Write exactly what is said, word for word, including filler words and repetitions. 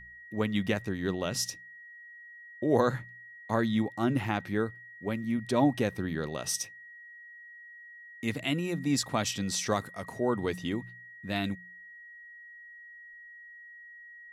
when you get through your list? Or are you unhappier when you don't get through your list? If any of these questions struck a chord with you, then